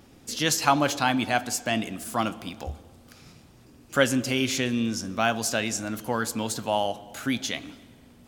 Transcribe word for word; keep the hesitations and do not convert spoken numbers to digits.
It's just how much time you'd have to spend in front of people. Presentations and Bible studies, and then of course, most of all, preaching.